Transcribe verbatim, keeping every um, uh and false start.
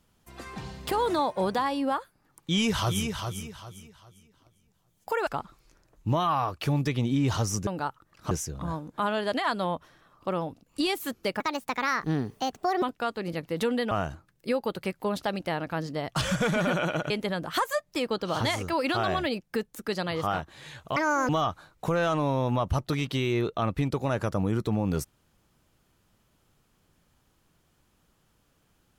今日のお題はいいはず。いいはず。これはか。まあ基本的にいいはずでですよね。あ, あれだね、あのこのイエスって書かれてたから、うん、えー、ポール・マッカートニーじゃなくてジョン・レノン、はい、陽子と結婚したみたいな感じで限定なんだ。はずっていう言葉はね、今日いろんなものにくっつくじゃないですか。はいはい、あまあこれあのまあパッと聞きあのピンとこない方もいると思うんです。